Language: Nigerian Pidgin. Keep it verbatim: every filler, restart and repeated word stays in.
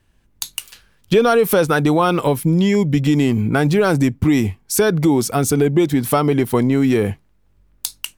January first na the one of new beginning. Nigerians dey pray, set goals and celebrate with family for new year.